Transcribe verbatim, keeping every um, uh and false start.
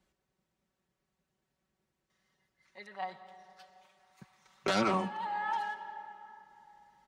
এটা নাই। Claro.